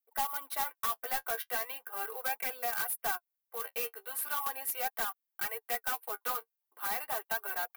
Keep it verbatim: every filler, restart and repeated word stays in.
एका मनशान आपल्या कष्टांनी घर उबें केल्लें आसता, पूण एक दुसरो मनीस येता आनी तेका फटोवन भायर घालता घरांत.